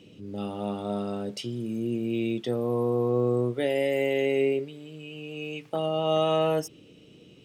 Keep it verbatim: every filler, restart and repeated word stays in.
Ma ti do re mi fa